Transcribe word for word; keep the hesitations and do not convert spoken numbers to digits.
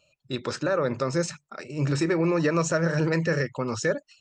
Y pues claro, entonces inclusive uno ya no sabe realmente reconocer